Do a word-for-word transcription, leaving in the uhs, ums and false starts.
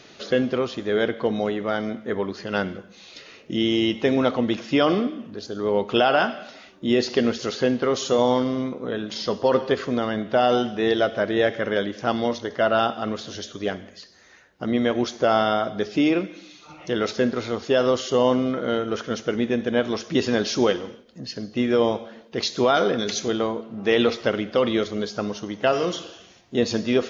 centros y de ver cómo iban evolucionando. Y tengo una convicción, desde luego clara, y es que nuestros centros son el soporte fundamental de la tarea que realizamos de cara a nuestros estudiantes. A mí me gusta decir que los centros asociados son eh, los que nos permiten tener los pies en el suelo, en sentido textual, en el suelo de los territorios donde estamos ubicados, y en sentido